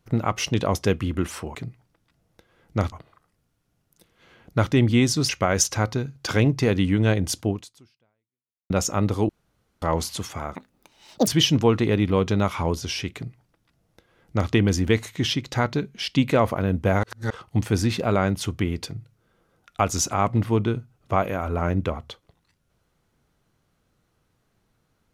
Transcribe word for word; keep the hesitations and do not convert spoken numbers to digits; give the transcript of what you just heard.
einen Abschnitt aus der Bibel vor. Nach Nachdem Jesus gespeist hatte, drängte er die Jünger ins Boot zu steigen und das andere rauszufahren. Inzwischen wollte er die Leute nach Hause schicken. Nachdem er sie weggeschickt hatte, stieg er auf einen Berg, um für sich allein zu beten. Als es Abend wurde, war er allein dort.